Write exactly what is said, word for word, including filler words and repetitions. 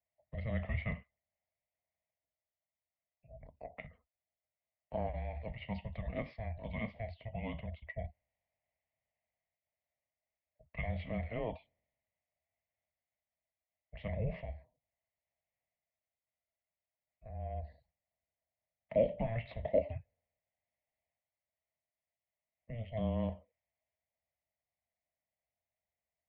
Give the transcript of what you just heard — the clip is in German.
Was in der Küche? Okay. Äh, habe ich was mit dem Essen, also Essenszubereitung zu tun? Bin ich ein Herd? Ist ein Ofen? Äh, braucht man mich zum Kochen? Bin ich eine